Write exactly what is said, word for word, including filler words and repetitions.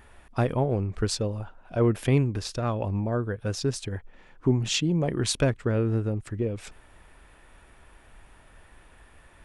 I own, Priscilla, I would fain bestow on Margaret a sister, whom she might respect rather than forgive.